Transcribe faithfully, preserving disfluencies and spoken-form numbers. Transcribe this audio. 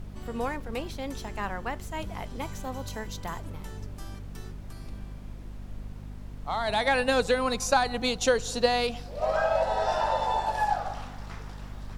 For more information, check out our website at next level church dot net. All right, I got to know, is everyone excited to be at church today?